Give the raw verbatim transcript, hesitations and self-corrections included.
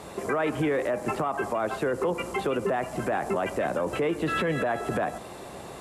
right here at the top of our circle, sort of back to back, like that, okay? Just turn back to back.